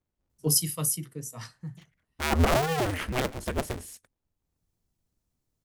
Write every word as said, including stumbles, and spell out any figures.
Aussi facile que ça. Ah ouais, ouais, pour ça que c'est